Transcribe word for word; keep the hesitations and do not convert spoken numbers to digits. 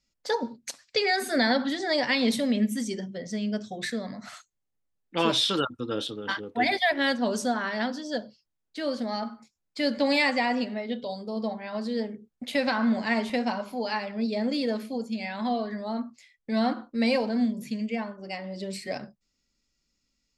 这定真寺难道不就是那个安野秀明自己的本身一个投射吗？啊，是的，是的，是的，是的，对的。完全就是他的投射啊。然后就是就什么就东亚家庭呗，就懂都懂。然后就是缺乏母爱，缺乏父爱，什么严厉的父亲，然后什么什么没有的母亲，这样子感觉就是。